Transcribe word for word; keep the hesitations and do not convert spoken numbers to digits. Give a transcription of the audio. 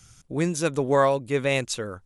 Winds of the world give answer.